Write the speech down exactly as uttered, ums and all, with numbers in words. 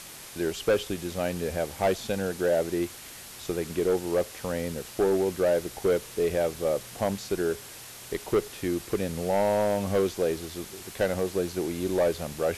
They're especially designed to have high center of gravity so they can get over rough terrain. They're four-wheel drive equipped. They have uh, pumps that are equipped to put in long hose lays. This is the kind of hose lays that we utilize on brush